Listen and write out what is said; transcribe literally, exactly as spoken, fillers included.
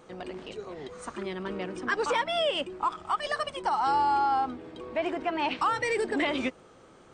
malagkit. Sa kanya naman meron sa... Abo si Ami! Okay lang kami dito. Um, very good kami. Oh, very good kami. Very good.